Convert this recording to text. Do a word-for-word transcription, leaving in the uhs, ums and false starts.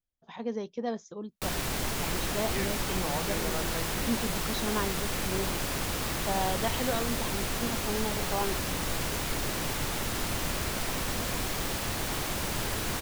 في حاجة زي كده، بس قُلت يعني مش لاقية أماكن وأقدر أكون في الlocation اللي أنا عايزاه كمان، فده حلو أوي أنت حمستني أصلًا إن أنا أروح طبعًا.